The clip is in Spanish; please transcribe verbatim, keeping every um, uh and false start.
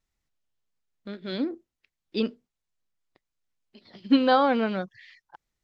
Ujú. Y no, no, no.